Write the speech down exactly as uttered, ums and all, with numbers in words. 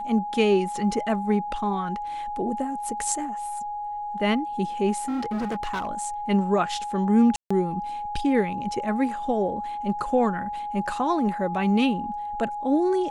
and gazed into every pond, but without success. Then he hastened into the palace and rushed from room to room, peering into every hole and corner and calling her by name, but only